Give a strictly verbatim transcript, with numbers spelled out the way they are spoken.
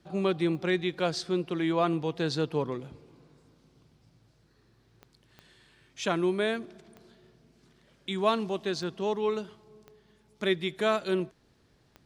Acum din predica Sfântului Ioan Botezătorul. Și anume, Ioan Botezătorul predica în